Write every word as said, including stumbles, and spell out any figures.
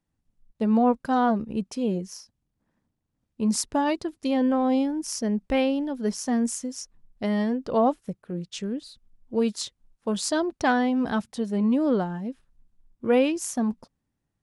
the more calm it is. In spite of the annoyance and pain of the senses and of the creatures, which, for some time after the new life, raise some